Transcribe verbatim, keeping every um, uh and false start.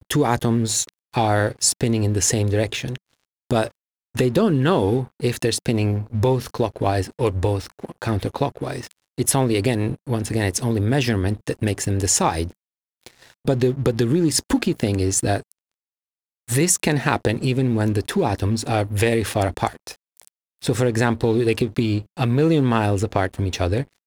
two atoms are spinning in the same direction, but they don't know if they're spinning both clockwise or both counterclockwise. It's only, again, once again, it's only measurement that makes them decide. But the, but the really spooky thing is that this can happen even when the two atoms are very far apart. So for example, they could be a million miles apart from each other,